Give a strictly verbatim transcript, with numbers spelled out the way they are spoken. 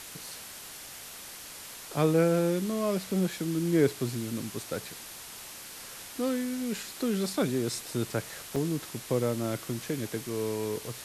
Ale, no, ale z pewnością nie jest pozytywną postacią. No i już to już w zasadzie jest tak powolutku pora na kończenie tego odcinka.